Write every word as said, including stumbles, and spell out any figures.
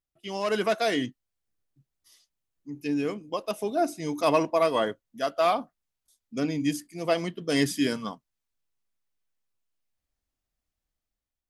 que uma hora ele vai cair. Entendeu? Botafogo é assim, o cavalo paraguaio. Já tá dando indício que não vai muito bem esse ano, não.